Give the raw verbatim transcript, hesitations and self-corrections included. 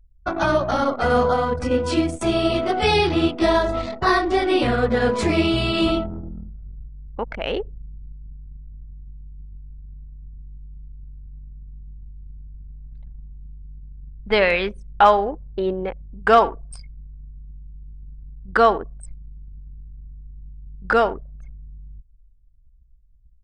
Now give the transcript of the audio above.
Oh, oh, oh, oh, did you see the billy goat under the old oak tree? Okay. There's O in goat. Goat. Goat.